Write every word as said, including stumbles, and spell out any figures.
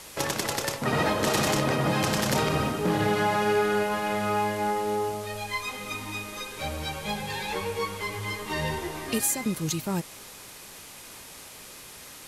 It's seven forty-five.